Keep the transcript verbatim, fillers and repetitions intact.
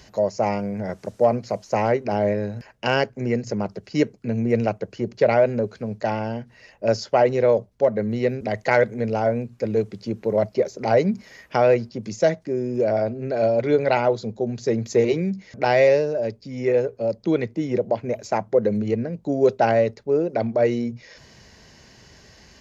ก่อสร้างประปอนสอบซ้ายได้อาจมีสมรรถภาพหนึ่งมีหลักภาพจะได้ในขนมกาสไฟนิโรคปอดมีนได้การมีแรงตะลึกไปจีบปวดเจ็บสลายให้จีพิเศษคือเรื่องราวสังคมเสียงเสียงได้จีตัวในที่ระบบเนี่ยสับปอดมีนนั่งกูแต่เพื่อดำไป